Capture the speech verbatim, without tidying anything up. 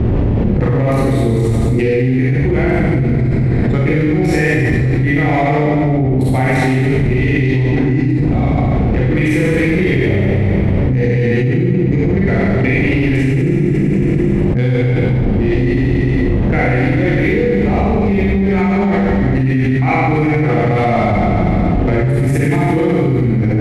para as pessoas. E aí ele procurar, só que ele não consegue. E na hora os pais chegam e tal. É por isso que eu tenho que ir. É bem complicado, bem assim. É, e, cara, ele vai ver algo que ele não tem nada a ver. Ele aposentar para você matou.